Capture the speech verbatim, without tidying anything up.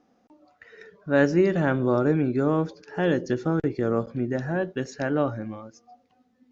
وزیر همواره میگفت هر اتفاقی که رخ میدهد به صلاح ماست.